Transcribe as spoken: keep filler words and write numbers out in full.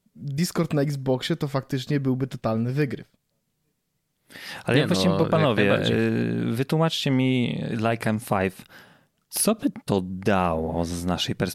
Discord na Xboxie to faktycznie byłby totalny wygryw. Ale nie, właśnie, no, bo panowie, wytłumaczcie mi like I'm five, co by to dało z naszej perspektywy?